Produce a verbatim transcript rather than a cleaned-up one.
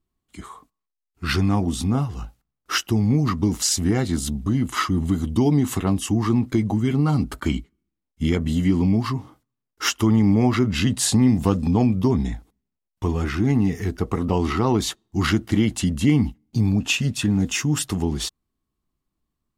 Жена узнала, что муж был в связи с бывшей в их доме француженкой-гувернанткой, и объявила мужу, что не может жить с ним в одном доме. Положение это продолжалось уже третий день и мучительно чувствовалось